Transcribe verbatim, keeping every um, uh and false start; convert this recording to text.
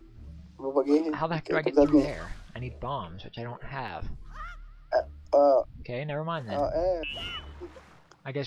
How the heck do I get through there? I need bombs, which I don't have. Uh, okay, never mind then. Uh, I guess